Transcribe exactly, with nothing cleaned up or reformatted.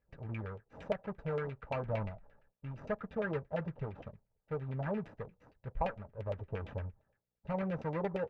leader, Secretary Cardona, the Secretary of Education for the United States Department of Education, telling us a little bit